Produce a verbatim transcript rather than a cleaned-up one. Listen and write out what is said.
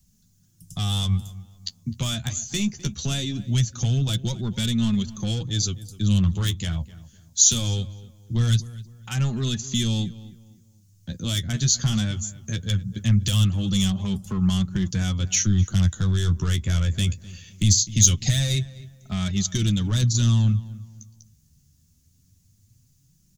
Um, but I think the play with Cole, like what we're betting on with Cole, is a is on a breakout. So whereas I don't really feel like I just kind of am done holding out hope for Moncrief to have a true kind of career breakout. I think he's he's okay. Uh, he's good in the red zone.